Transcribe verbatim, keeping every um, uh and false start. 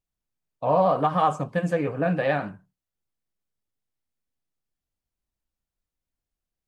اه، لها عاصمتين زي هولندا يعني.